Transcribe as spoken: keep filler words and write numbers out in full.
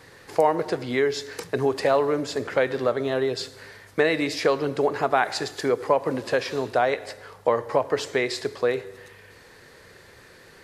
Formative years in hotel rooms and crowded living areas. Many of these children don't have access to a proper nutritional diet or a proper space to play.